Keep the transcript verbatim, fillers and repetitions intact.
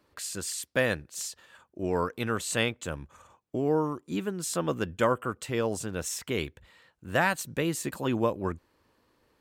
Suspense, or Inner Sanctum, or even some of the darker tales in Escape. That's basically what we're